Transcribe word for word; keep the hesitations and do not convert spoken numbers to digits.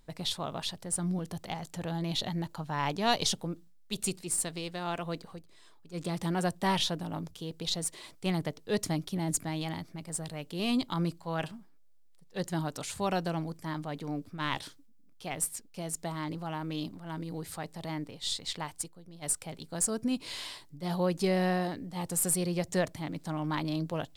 érdekes olvasat, ez a múltat eltörölni, és ennek a vágya, és akkor picit visszavéve arra, hogy, hogy, hogy egyáltalán az a társadalomkép, és ez tényleg, tehát ötvenkilencben jelent meg ez a regény, amikor ötvenhatos forradalom után vagyunk, már kezd, kezd beállni valami, valami újfajta rend, és, és látszik, hogy mihez kell igazodni, de hogy de hát azt azért így a történelmi tanulmányainkból, a